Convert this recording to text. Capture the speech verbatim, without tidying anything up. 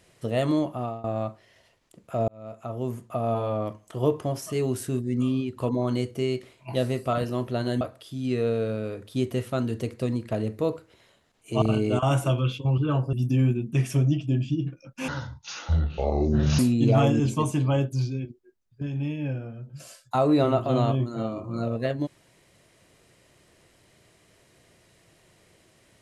vraiment à, à, à rev- à repenser aux souvenirs, comment on était. Il y avait par exemple un ami qui, euh, qui était fan de Tectonic à l'époque. Ah, Et là, ça va changer entre vidéo de Texonic de lui. oui, Il ah va, oui, je pense c'est- qu'il va être gê- gêné euh, ah oui, on comme a, on a, jamais, on a, on quoi. a vraiment